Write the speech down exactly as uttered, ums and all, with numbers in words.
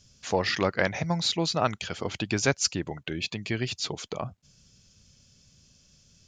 Vorschlag einen hemmungslosen Angriff auf die Gesetzgebung durch den Gerichtshof dar.